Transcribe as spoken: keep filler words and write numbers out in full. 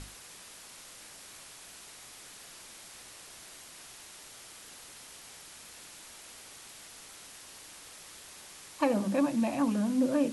Thay đổi một cách mạnh mẽ hoặc lớn hơn nữa thì